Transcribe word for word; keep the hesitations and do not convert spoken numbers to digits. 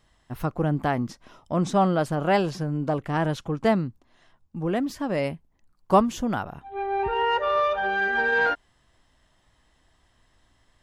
fa quaranta anys. On són les arrels del que ara escoltem? Volem saber com sonava.